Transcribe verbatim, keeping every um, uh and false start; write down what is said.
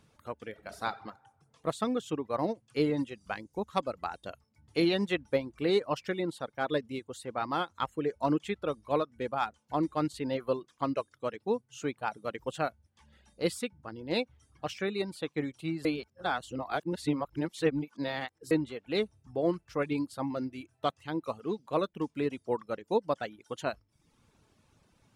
खबरका साथमा प्रसंग सुरु गरौं एएनजेड बैंकको खबरबाट। एएनजेड बैंकले अस्ट्रेलियन सरकारलाई दिएको सेवामा आफूले अनुचित र गलत व्यवहार अनकन्सिनेबल कन्डक्ट गरेको स्वीकार गरेको छ। एसिक भनिने अस्ट्रेलियन सेक्युरिटीज एएनजेडले बोन्ड ट्रेडिङ सम्बन्धी तथ्याङ्कहरू गलत रूपले रिपोर्ट गरेको बताइएको छ।